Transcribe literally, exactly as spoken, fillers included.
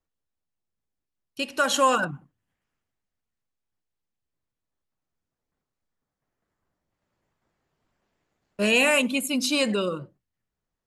que que tu achou? É, em que sentido?